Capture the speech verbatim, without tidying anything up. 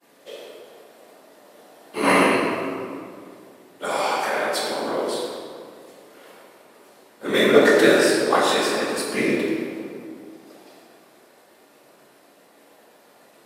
Watch this at the speed.